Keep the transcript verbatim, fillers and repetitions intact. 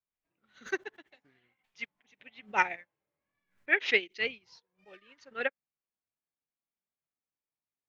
De tipo de bar. Perfeito, é isso. Um bolinho de cenoura